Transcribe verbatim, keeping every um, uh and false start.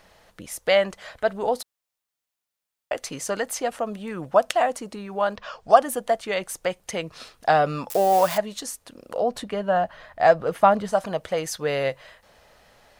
be spent, but we also clarity. So let's hear from you. What clarity do you want? What is it that you're expecting? Um, or have you just altogether uh, found yourself in a place where